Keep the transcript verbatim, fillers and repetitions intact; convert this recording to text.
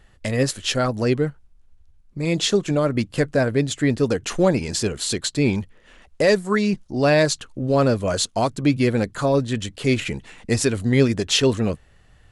And as for child labor, man, children ought to be kept out of industry until they're twenty instead of sixteen. Every last one of us ought to be given a college education instead of merely the children of